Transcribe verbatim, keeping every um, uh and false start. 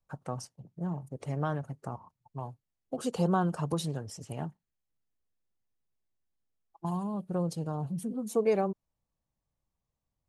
갔다 왔었거든요. 그 대만을 갔다 와. 혹시 대만 가보신 적 있으세요? 아, 그럼 제가 소개를